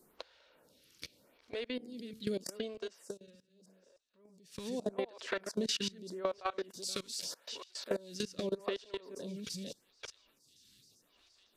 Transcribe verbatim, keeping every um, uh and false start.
Maybe you have seen this uh, room before. I made a transmission video about it, so uh, this automation is in English.